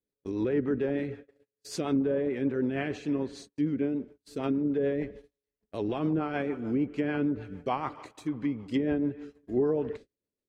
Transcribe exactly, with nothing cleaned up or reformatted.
Labor Day Sunday, International Student Sunday, Alumni Weekend, Bach to begin, World